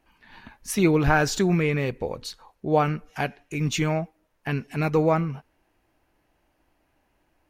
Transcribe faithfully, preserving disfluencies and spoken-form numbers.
Seoul has two main airports, one at Incheon and another one